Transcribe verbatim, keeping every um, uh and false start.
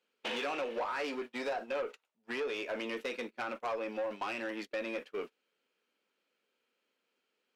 You don't know why he would do that note, really. I mean, you're thinking kind of probably more minor. He's bending it to a